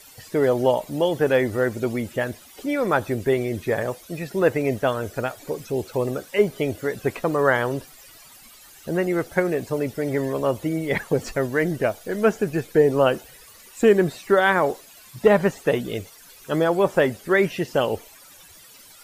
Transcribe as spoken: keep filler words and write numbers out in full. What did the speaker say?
story a lot, mulled it over over the weekend. Can you imagine being in jail and just living and dying for that futsal tournament, aching for it to come around? And then your opponent's only bringing Ronaldinho as a ringer. It must have just been like seeing him straight out. Devastating. I mean, I will say, brace yourself.